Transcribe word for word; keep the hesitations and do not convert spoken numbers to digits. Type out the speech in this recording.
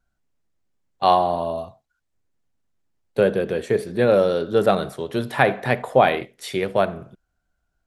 哦，对对对，确实，这个热胀冷缩就是太太快切换